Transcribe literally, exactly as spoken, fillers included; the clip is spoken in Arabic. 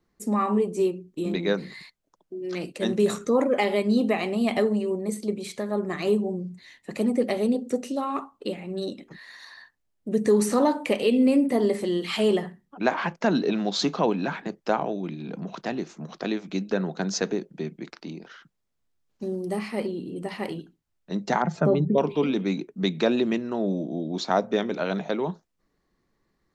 اسمه عمرو دياب يعني. بجد. إن كان انت بيختار اغانيه بعناية قوي، والناس اللي بيشتغل معاهم، فكانت الاغاني بتطلع يعني بتوصلك كأن انت اللي في الحالة. لا، حتى الموسيقى واللحن بتاعه مختلف مختلف جدا، وكان سابق ب- بكتير. مم، ده حقيقي، ده حقيقي. انت عارفة طب مين برضو اللي بي- بيتجلي منه و- وساعات بيعمل اغاني حلوة؟